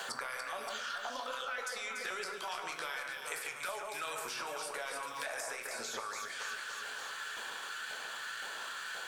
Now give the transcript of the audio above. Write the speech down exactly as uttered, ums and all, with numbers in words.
going on. I'm not gonna lie to you, there is a part of me going, if you don't know for sure what's going on, better safe than sorry.